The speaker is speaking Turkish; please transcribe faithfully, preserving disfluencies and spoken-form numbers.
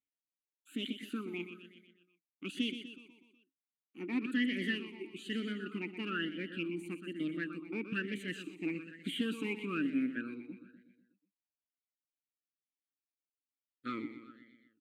Felix mu ne? Şey, ama bir tane özel işleri olan bir karakter vardı. Kendini saklayıp normal o pembe saçlı karakter. Kışıyor sanki vardı ben oldu. Tamam.